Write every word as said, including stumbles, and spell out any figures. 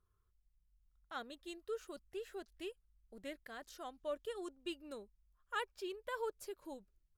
আমি কিন্তু সত্যি সত্যি ওদের কাজ সম্পর্কে উদ্বিগ্ন আর চিন্তা হচ্ছে খুব।